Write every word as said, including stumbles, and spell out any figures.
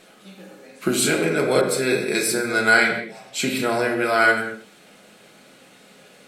Presuming that what is in the night she can only rely on